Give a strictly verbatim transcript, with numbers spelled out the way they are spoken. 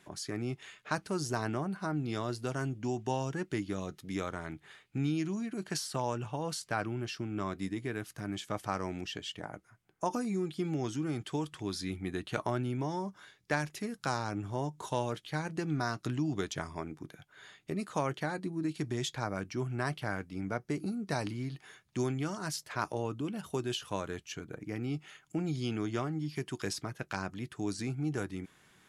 ماست. یعنی حتی زنان هم نیاز دارن دوباره به یاد بیارن نیرویی رو که سالهاست درونشون نادیده گرفتنش و فراموشش کردن. آقای یونگ این موضوع رو اینطور توضیح میده که آنیما در طی قرنها کارکرد مغلوب جهان بوده. یعنی کارکردی بوده که بهش توجه نکردیم و به این دلیل دنیا از تعادل خودش خارج شده. یعنی اون یین و یانگی که تو قسمت قبلی توضیح میدادیم